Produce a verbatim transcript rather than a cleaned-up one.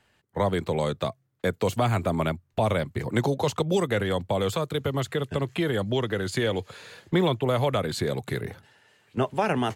ravintoloita, että olisi vähän tämmöinen parempi. Niin kuin, koska burgeri on paljon. Sä oot, Ripe, myös kirjoittanut kirjan Burgerin sielu. Milloin tulee Hodarin sielukirja? No varmaan